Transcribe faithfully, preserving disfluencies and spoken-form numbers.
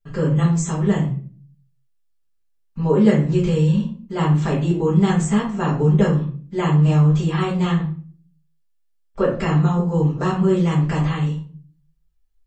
cỡ năm sáu lần. Mỗi lần như thế, làng phải đi bốn nang sáp và bốn đồng, làng nghèo thì hai nang. Quận Cà Mau gồm ba mươi làng cả thảy.